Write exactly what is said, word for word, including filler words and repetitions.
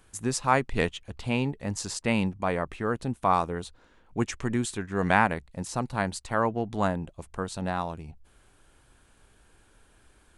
This high pitch attained and sustained by our Puritan fathers, which produced a dramatic and sometimes terrible blend of personality.